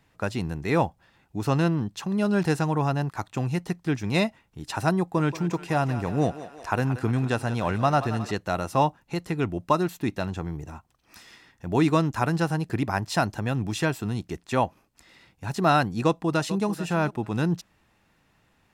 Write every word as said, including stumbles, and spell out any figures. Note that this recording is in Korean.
까지 있는데요. 우선은 청년을 대상으로 하는 각종 혜택들 중에 이 자산 요건을 충족해야 하는 경우 다른 금융자산이 얼마나 되는지에 따라서 혜택을 못 받을 수도 있다는 점입니다. 뭐 이건 다른 자산이 그리 많지 않다면 무시할 수는 있겠죠. 하지만 이것보다 신경 쓰셔야 할 부분은